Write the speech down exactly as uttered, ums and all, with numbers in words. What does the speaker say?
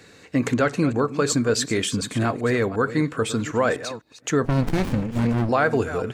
And conducting workplace investigations can outweigh a working person's right to a livelihood